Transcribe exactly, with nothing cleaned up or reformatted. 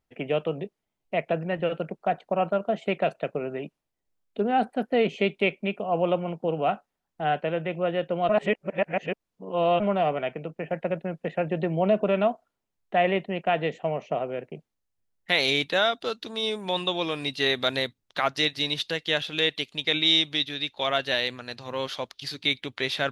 কি, যত একটা দিনে যতটুকু কাজ করা দরকার সেই কাজটা করে দেই। তুমি আস্তে আস্তে সেই টেকনিক অবলম্বন করবা, তাহলে দেখবা যে তোমার মনে হবে না, কিন্তু প্রেশারটাকে তুমি প্রেশার যদি মনে করে নাও তাইলে তুমি কাজের সমস্যা হবে আর কি। হ্যাঁ, এইটা তো তুমি মন্দ বলনি যে মানে কাজের জিনিসটাকে আসলে টেকনিক্যালি যদি করা যায়, মানে ধরো সবকিছুকে একটু প্রেসার